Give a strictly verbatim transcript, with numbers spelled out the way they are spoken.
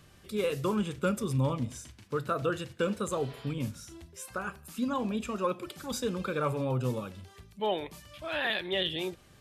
que é dono de tantos nomes, portador de tantas alcunhas, está finalmente um audiolog. Por que, que você nunca gravou um audiolog? Bom, é, minha agenda